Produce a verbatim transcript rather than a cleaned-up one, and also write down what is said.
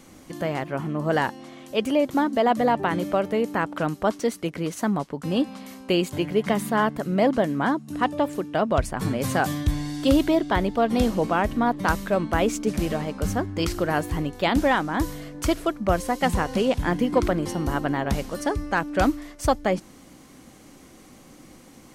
तयार रहनुहोला। एडिलेडमा बेला बेला पानी पर्दै तापक्रम पच्चीस डिग्रीसम्म पुग्ने, तेइस डिग्रीका साथ मेलबर्नमा फाट्टफुट्ट वर्षा हुनेछ। केही बेर पानी पर्ने होबार्टमा तापक्रम बाइस डिग्री रहेको छ। देशको राजधानी क्यानबरामा छिटफुट वर्षाका साथै आँधीको पनि सम्भावना रहेको छ। तापक्रम सत्ताइस